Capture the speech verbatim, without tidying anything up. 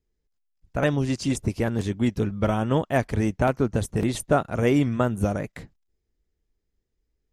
Tra i musicisti che hanno eseguito il brano è accreditato il tastierista Ray Manzarek.